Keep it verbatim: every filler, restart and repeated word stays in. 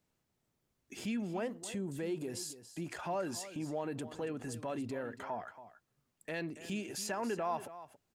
he went to Vegas because he wanted to play with his buddy Derek Carr. And he sounded off